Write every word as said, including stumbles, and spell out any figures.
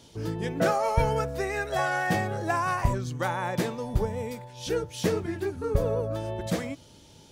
You know a thin line lies right in the wake. Shoop, shooby-doo.